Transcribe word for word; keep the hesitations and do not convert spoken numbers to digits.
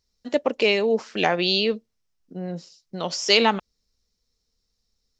porque, uff, la vi, mm, no sé, la